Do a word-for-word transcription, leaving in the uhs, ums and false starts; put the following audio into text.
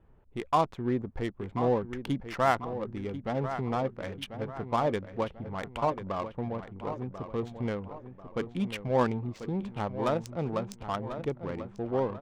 He ought to read the papers more to keep track of the advancing knife edge that divided what he might talk about from what he wasn't supposed to know. But each morning he seemed to have less and less time to get ready for work.